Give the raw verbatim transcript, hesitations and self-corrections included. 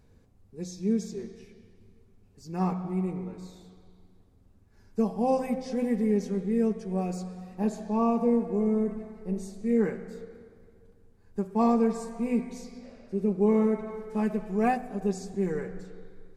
This usage is not meaningless. The Holy Trinity is revealed to us as Father, Word, and Spirit. The Father speaks through the Word by the breath of the Spirit.